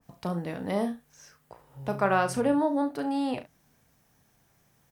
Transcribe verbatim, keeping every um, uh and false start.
ったんだよね。すごい。だからそれも本当に